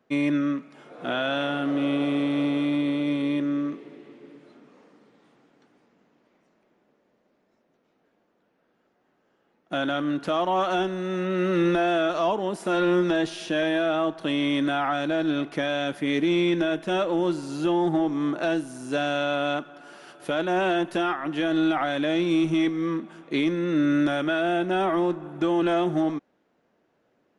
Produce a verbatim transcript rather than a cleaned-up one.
آمين. ألم تر أنا أرسلنا الشياطين على الكافرين تؤزهم أزا فلا تعجل عليهم إنما نعد لهم